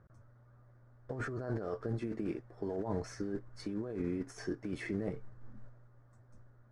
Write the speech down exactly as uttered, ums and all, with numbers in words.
东苏丹的根据地普罗旺斯即位于此地区内。